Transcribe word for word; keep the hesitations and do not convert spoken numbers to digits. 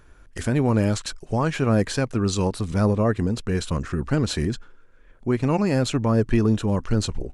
If anyone asks, why should I accept the results of valid arguments based on true premises, we can only answer by appealing to our principle.